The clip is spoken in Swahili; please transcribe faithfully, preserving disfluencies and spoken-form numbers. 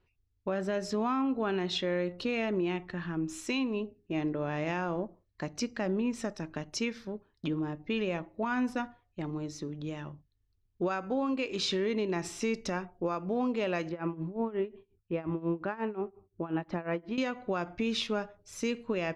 Wazazi wangu wanasherehekea miaka hamsini ya ndoa yao katika misa takatifu Jumapili ya kwanza ya mwezi ujao. Wabunge ishirini na sita wa Bunge la Jamhuri ya Muungano wanatarajia kuapishwa siku ya